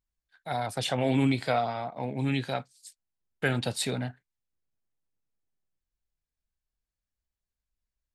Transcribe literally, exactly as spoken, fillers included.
Ah, facciamo un'unica un'unica prenotazione.